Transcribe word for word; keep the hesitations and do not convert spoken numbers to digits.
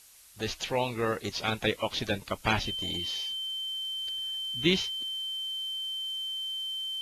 the stronger its antioxidant capacity is. This